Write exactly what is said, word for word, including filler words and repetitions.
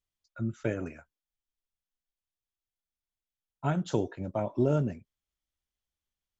and failure. I'm talking about learning.